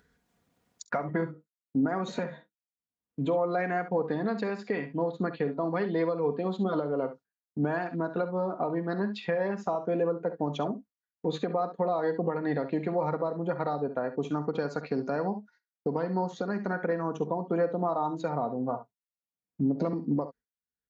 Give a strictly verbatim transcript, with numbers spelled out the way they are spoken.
कंप्यू मैं उससे जो ऑनलाइन ऐप होते हैं ना चेस के, मैं उसमें खेलता हूँ भाई। लेवल होते हैं उसमें अलग अलग। मैं मतलब अभी मैंने छह सातवें लेवल तक पहुंचा हूँ, उसके बाद थोड़ा आगे को बढ़ नहीं रहा, क्योंकि वो हर बार मुझे हरा देता है, कुछ ना कुछ ऐसा खेलता है वो। तो भाई मैं उससे ना इतना ट्रेन हो चुका हूँ, तुझे तो मैं आराम से हरा दूंगा। मतलब ब-